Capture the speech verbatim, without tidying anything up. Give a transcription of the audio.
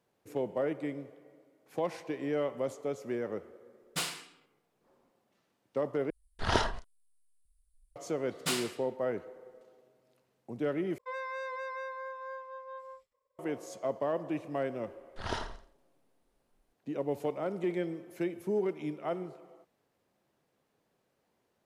vorbeiging, forschte er, was das wäre. Da berichtete Nazareth gehe vorbei. Und er rief, Davids, erbarm dich meiner. Die aber von angingen, fuhren ihn an